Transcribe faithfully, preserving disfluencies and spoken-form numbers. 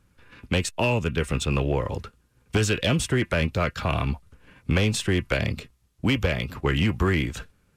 makes all the difference in the world. Visit m street bank dot com. Main Street Bank. We bank where you breathe.